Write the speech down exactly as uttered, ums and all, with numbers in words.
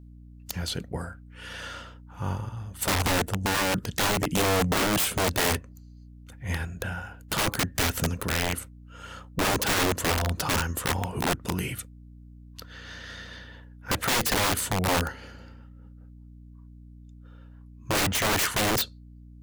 as it were. Uh, Father, the Lord, the day that you arose from the dead and uh, conquered death and the grave, one time for all time for all who would believe. I pray today for my Jewish friends